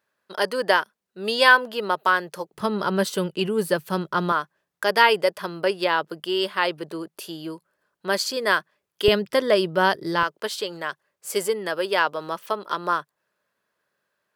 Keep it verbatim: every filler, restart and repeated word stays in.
ꯑꯗꯨꯗ ꯃꯤꯌꯥꯝꯒꯤ ꯃꯄꯥꯟ ꯊꯣꯛꯐꯝ ꯑꯃꯁꯨꯡ ꯏꯔꯨꯖꯐꯝ ꯑꯃ ꯀꯗꯥꯏꯗ ꯊꯝꯕ ꯌꯥꯕꯒꯦ ꯍꯥꯏꯕꯗꯨ ꯊꯤꯌꯨ, ꯃꯁꯤꯅ ꯀꯦꯝꯞꯇ ꯂꯩꯕ ꯂꯥꯛꯄꯁꯤꯡꯅ ꯁꯤꯖꯤꯟꯅꯕ ꯌꯥꯕ ꯃꯐꯝ ꯑꯃ